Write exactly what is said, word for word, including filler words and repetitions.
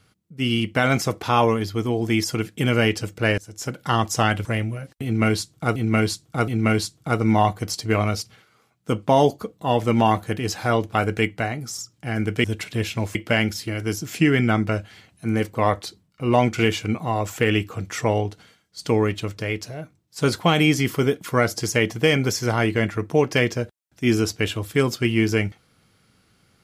the balance of power is with all these sort of innovative players that sit outside of framework in most in most in most other markets. To be honest, the bulk of the market is held by the big banks and the big the traditional big banks. You know, there's a few in number, and they've got a long tradition of fairly controlled storage of data. So it's quite easy for the, for us to say to them, this is how you're going to report data. These are the special fields we're using.